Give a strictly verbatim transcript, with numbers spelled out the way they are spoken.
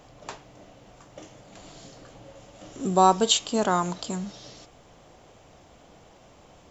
бабочки рамки